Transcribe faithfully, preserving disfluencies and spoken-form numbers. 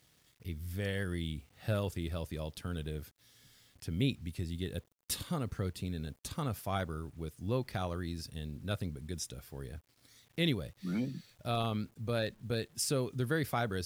a very healthy, healthy alternative to meat, because you get a ton of protein and a ton of fiber with low calories and nothing but good stuff for you. Anyway, right. um, but but so they're very fibrous.